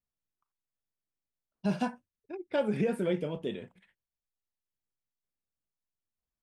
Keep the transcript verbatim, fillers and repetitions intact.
数増やせばいいと思っている。